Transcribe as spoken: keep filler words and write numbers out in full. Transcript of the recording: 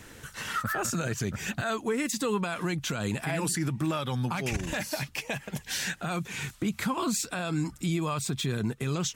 Fascinating. Uh, we're here to talk about Rig Train. Can you all see the blood on the walls? I can. I can. Um, because um, you are such an illustrious